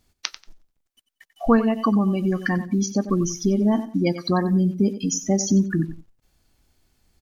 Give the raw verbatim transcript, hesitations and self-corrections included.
Juega como mediocampista por izquierda y actualmente está sin club.